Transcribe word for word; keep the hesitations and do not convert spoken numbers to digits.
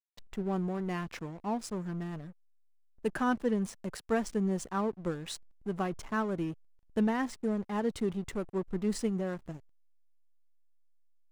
to one more natural, also her manner. The confidence expressed in this outburst, the vitality, the masculine attitude he took were producing their effect.